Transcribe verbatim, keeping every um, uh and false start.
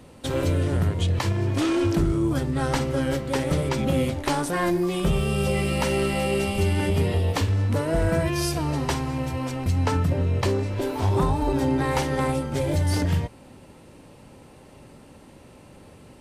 Searching through another day because I need bird song on a night like this.